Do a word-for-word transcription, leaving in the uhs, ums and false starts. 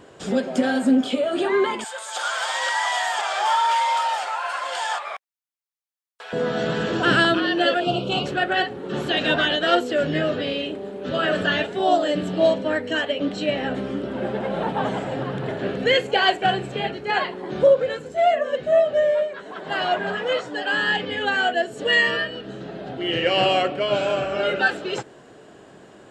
What doesn't kill you makes you stronger. I'm never gonna catch my breath. Say goodbye to those who knew me. Boy, was I a fool in school for cutting gym. This guy's gonna stand to death. Hope he doesn't say it like me. Now I really wish that I knew how to swim. We are gone. We must be.